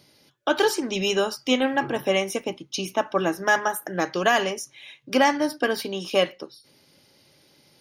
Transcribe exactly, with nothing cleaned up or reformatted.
Otros individuos tienen una preferencia fetichista por las mamas "naturales", grandes pero sin injertos.